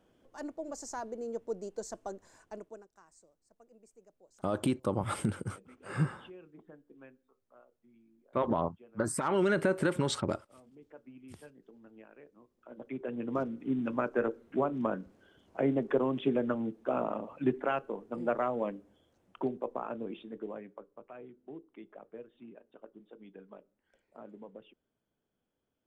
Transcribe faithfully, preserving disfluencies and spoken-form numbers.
Ano pong masasabi ninyo po dito sa pag ano po ng kaso, sa pag-imbestiga po? اكيد طبعا. طبعا بس عملوا منها ثلاثة آلاف نسخه بقى. May kabilisan itong nangyari, no? Nakita niyo naman in a matter of one month ay nagkaroon sila ng uh, litrato ng larawan kung paano isinagawa yung pagpatay both kay Ka Percy at saka dun sa middleman. Uh, lumabas yung